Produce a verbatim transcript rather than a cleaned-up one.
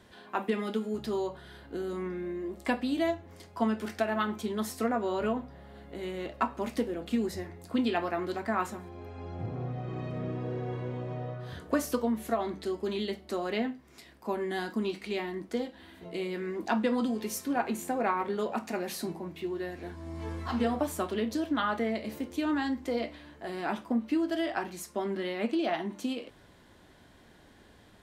Abbiamo dovuto um, capire come portare avanti il nostro lavoro eh, a porte però chiuse, quindi lavorando da casa. Questo confronto con il lettore, con, con il cliente, ehm, abbiamo dovuto instaurarlo attraverso un computer. Abbiamo passato le giornate effettivamente eh, al computer a rispondere ai clienti.